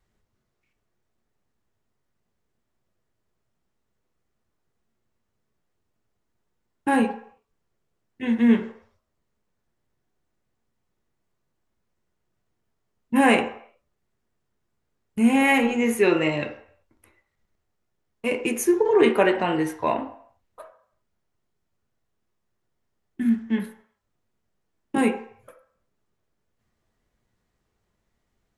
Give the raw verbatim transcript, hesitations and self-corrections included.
はい。うんうん。はい。ねえ、いいですよね。え、いつ頃行かれたんですか？うんうん。はい。